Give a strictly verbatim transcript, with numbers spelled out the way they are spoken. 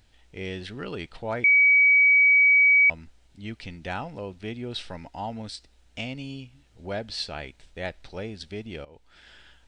is really quite um, you can download videos from almost any website that plays video.